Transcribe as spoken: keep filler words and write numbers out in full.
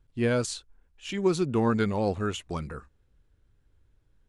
Yes, she was adorned in all her splendor.